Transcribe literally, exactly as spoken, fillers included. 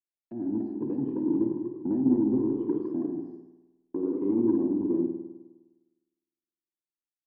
And eventually, men may nourish your sense, will again and again.